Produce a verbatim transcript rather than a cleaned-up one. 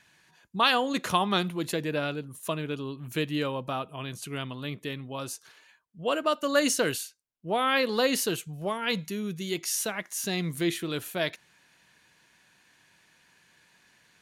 My only comment, which I did a little funny little video about on Instagram and LinkedIn, was, what about the lasers? Why lasers? Why do the exact same visual effect?